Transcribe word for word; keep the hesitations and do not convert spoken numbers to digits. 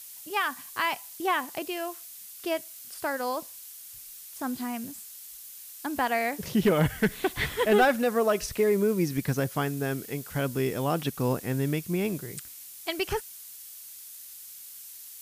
Yeah, I yeah, I do get startled sometimes. I'm better. You are. And I've never liked scary movies because I find them incredibly illogical and they make me angry. And because